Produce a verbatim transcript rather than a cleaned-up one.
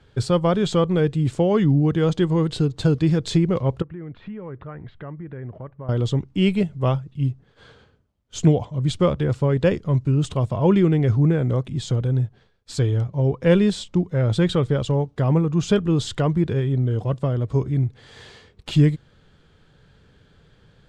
Så var det sådan, at i forrige uge, og det er også derfor, vi har taget det her tema op, der blev en ti-årig dreng skambidt af en rottweiler, som ikke var i snor. Og vi spørger derfor i dag, om bødestraf og aflivning af hunde er nok i sådanne sager. Og Alice, du er seksoghalvfjerds år gammel, og du er selv blevet skambidt af en rottweiler på en kirke.